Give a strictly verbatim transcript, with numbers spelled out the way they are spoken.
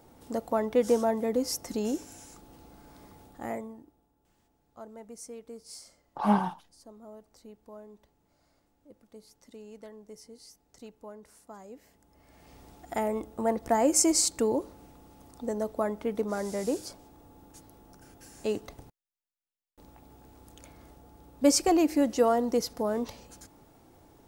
The quantity demanded is three, and or maybe say it is somehow three point, if it is three, then this is three point five, and when price is two, then the quantity demanded is eight. Basically, if you join this point,